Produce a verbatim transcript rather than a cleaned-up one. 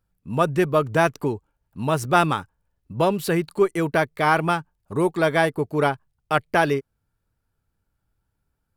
मध्य बगदादको मस्बामा बमसहितको एउटा कारमा रोक लगाएको कुरा अट्टाले